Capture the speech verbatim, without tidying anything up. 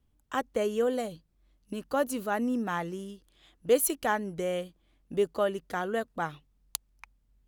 Atɛyíólɛ nì Côte-d'Ivoire nì Mali, běsika ndɛɛ bekɔli kaló ɛkpà.